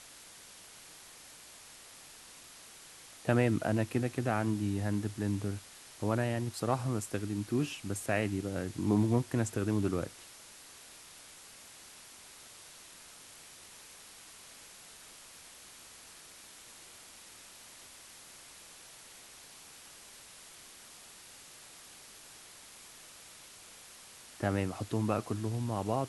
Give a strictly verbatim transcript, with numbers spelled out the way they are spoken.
تمام، انا كده كده عندي هاند بلندر. هو انا يعني بصراحة ما استخدمتوش، بس عادي بقى م- ممكن استخدمه دلوقتي. تمام، احطهم بقى كلهم مع بعض